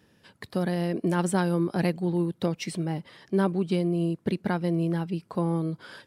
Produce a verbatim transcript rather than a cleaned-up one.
ktoré navzájom regulujú to, či sme nabudení, pripravení na výkon,